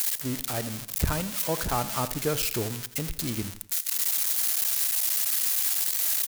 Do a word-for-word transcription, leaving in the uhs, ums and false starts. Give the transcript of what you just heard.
weht einem kein orkanartiger Sturm entgegen.